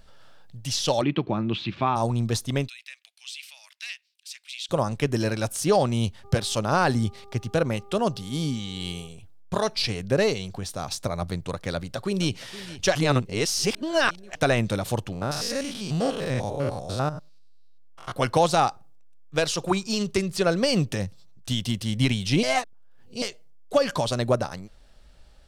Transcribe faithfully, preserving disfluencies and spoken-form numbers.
Di solito quando si fa un investimento di tempo così forte si acquisiscono anche delle relazioni personali che ti permettono di procedere in questa strana avventura che è la vita. Quindi, cioè, che hanno il talento e la fortuna a qualcosa verso cui intenzionalmente ti, ti, ti dirigi e qualcosa ne guadagni.